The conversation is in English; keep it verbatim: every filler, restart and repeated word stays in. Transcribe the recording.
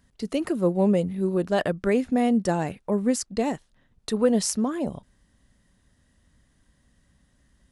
To think of a woman who would let a brave man die or risk death to win a smile.